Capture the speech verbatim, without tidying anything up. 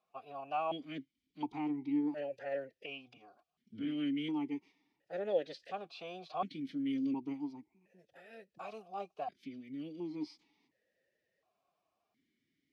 Uh, you know, now I, I pattern deer, I don't pattern a deer. You know what I mean? Like, I, I don't know, it just kind of changed hunting for me a little bit. I was like, I, I didn't like that feeling. You know, it was just...